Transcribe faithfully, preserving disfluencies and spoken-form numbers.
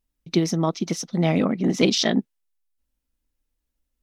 do as a multidisciplinary organization.